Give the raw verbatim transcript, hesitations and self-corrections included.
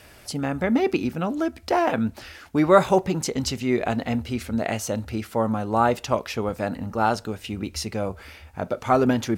member, maybe even a Lib Dem. We were hoping to interview an M P from the S N P for my live talk show event in Glasgow a few weeks ago, uh, but parliamentary